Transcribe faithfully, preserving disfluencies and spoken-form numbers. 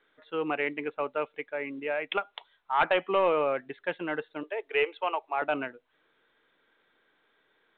మరి ఏంటి ఇంకా సౌత్ ఆఫ్రికా, ఇండియా ఇట్లా ఆ టైప్లో డిస్కషన్ నడుస్తుంటే గ్రేమ్స్ వన్ ఒక మాట అన్నాడు,